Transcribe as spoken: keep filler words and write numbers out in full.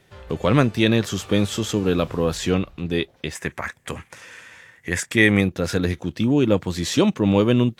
lo cual mantiene el suspenso sobre la aprobación de este pacto. Es que mientras el Ejecutivo y la oposición promueven un